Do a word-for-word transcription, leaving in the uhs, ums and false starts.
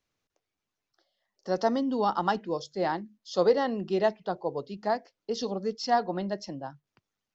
Tratamendua amaitu ostean, soberan geratutako botikak ez gordetzea gomendatzen da.